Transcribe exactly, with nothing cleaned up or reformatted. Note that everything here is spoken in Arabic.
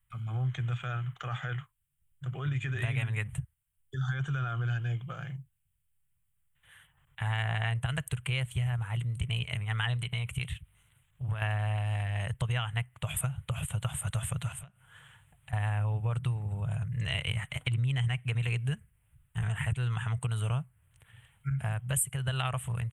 طب ما ممكن ده فعلا اقتراح حلو. طب قول لي كده ده ايه جامد ال- جدا. ايه الحاجات اللي انا اعملها هناك بقى يعني. آه انت عندك تركيا فيها معالم دينية، يعني معالم دينية كتير، والطبيعة هناك تحفة تحفة تحفة تحفة تحفة. آه وبرضو آه المينا هناك جميلة جدا، يعني من الحاجات اللي ممكن نزورها. مم. آه بس كده ده اللي اعرفه.